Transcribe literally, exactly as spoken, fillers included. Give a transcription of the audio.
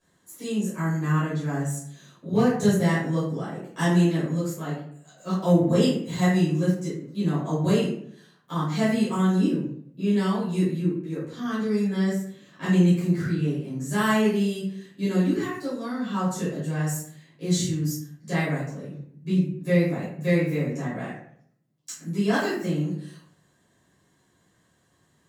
things are not addressed, what does that look like? I mean, it looks like a, a weight heavy lifted, you know, a weight um, heavy on you. You know, you you you're pondering this. I mean, it can create anxiety. You know, you have to learn how to address issues directly. Be very, right, very, very direct. The other thing